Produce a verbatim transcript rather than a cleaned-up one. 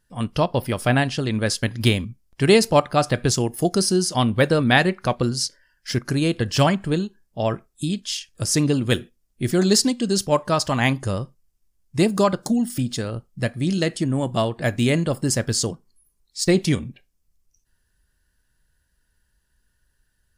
on top of your financial investment game. Today's podcast episode focuses on whether married couples should create a joint will or each a single will. If you're listening to this podcast on Anchor, they've got a cool feature that we'll let you know about at the end of this episode. Stay tuned.